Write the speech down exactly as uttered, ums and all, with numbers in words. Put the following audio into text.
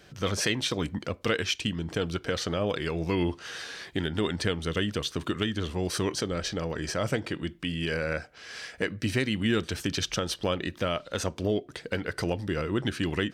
They're essentially a British team in terms of personality, although, you know, not in terms of riders. They've got riders of all sorts of nationalities. I think it would be uh, it would be very weird if they just transplanted that as a bloke into Colombia. It wouldn't feel right